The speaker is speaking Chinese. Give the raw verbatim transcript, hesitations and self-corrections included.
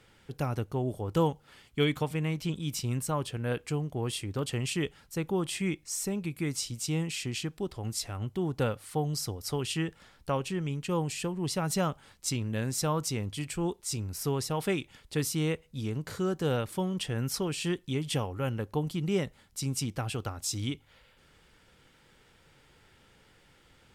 大的购物活动。由于 COVID 十九 疫情造成了中国许多城市在过去三个月期间实施不同强度的封锁措施，导致民众收入下降，仅能削减支出，紧缩消费。这些严苛的封城措施也扰乱了供应链，经济大受打击。